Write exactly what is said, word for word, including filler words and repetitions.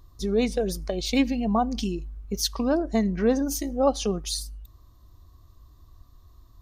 The razors by shaving a monkey. It's cruel and results in lawsuits.